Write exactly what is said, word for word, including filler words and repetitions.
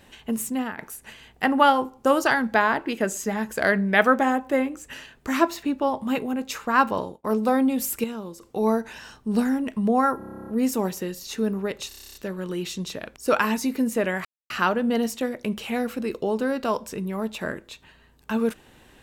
and snacks. And while those aren't bad because snacks are never bad things, perhaps people might want to travel or learn new skills or learn more resources to enrich their relationship. So as you consider how to minister and care for the older adults in your church, I would